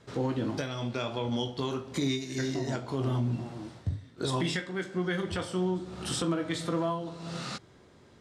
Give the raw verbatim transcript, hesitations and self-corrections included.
pohodě, no. Ten nám dával motorky, jako nám... Spíš jakoby v průběhu času, co jsem registroval,